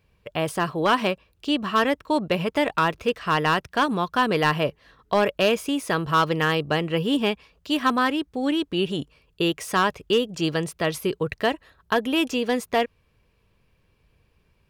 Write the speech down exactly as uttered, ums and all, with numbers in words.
ऐसा हुआ है कि भारत को बेहतर आर्थिक हालात का मौका मिला है और ऐसी संभावनाएं बन रही हैं कि हमारी पूरी पीढ़ी एक साथ एक जीवन स्तर से उठकर अगले जीवन स्तर